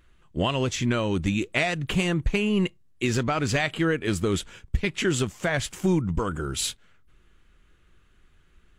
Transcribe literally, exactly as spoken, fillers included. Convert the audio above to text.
Want to let you know the ad campaign is about as accurate as those pictures of fast food burgers.